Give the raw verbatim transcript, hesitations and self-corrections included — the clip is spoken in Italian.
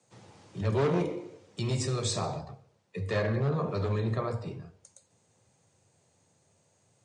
I lavori iniziano il sabato e terminano la domenica mattina.